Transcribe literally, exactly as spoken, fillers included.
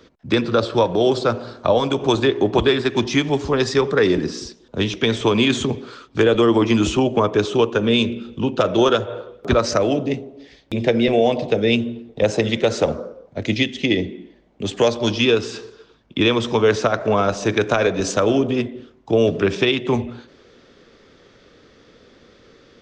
dentro da sua bolsa, aonde o poder, o poder executivo forneceu para eles. A gente pensou nisso, o vereador Gordinho do Sul, com uma pessoa também lutadora pela saúde, encaminhamos ontem também essa indicação. Acredito que nos próximos dias iremos conversar com a secretária de saúde, com o prefeito,